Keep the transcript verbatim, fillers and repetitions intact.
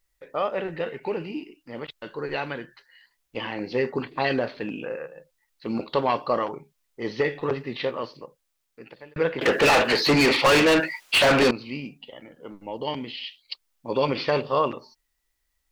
اه الرجال الكوره دي يا باشا، الكوره دي عملت يعني زي يكون حاله في ال- في المجتمع الكروي. ازاي الكوره دي تتشال اصلا؟ انت خلي بالك، انت بتلعب في السيمي فاينال، شامبيونز ليج، يعني الموضوع مش موضوع مش سهل خالص.